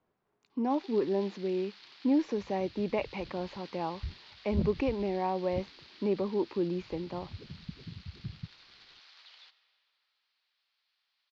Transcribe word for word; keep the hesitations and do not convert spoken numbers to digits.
North Woodlands Way New Society Backpackers' Hotel and Bukit Merah West Neighbourhood Police Centre